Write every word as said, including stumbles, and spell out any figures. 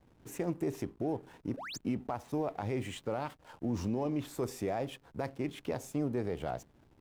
se antecipou e, e passou a registrar os nomes sociais daqueles que assim o desejassem.